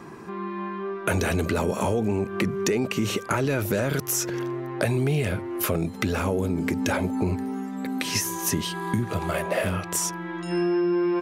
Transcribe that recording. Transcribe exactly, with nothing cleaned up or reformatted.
An deine blauen Augen gedenke ich allerwärts, ein Meer von blauen Gedanken ergießt sich über mein Herz.